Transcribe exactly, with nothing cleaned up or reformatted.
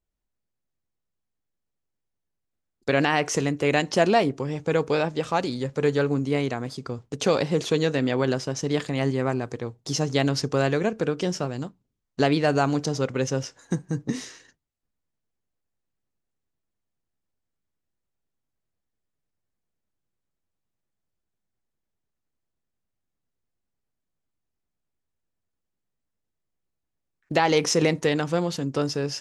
Pero nada, excelente, gran charla y pues espero puedas viajar y yo espero yo algún día ir a México. De hecho, es el sueño de mi abuela, o sea, sería genial llevarla, pero quizás ya no se pueda lograr, pero quién sabe, ¿no? La vida da muchas sorpresas. Dale, excelente, nos vemos entonces.